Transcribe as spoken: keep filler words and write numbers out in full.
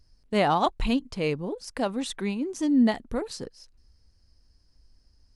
They all paint tables, cover screens, and net purses.